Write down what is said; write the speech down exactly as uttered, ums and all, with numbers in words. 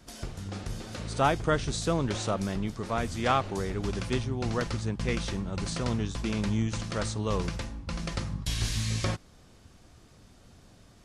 Side pressure cylinder submenu provides the operator with a visual representation of the cylinders being used to press a load.